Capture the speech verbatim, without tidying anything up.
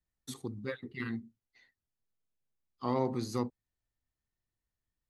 بس خد بالك يعني. اه بالظبط.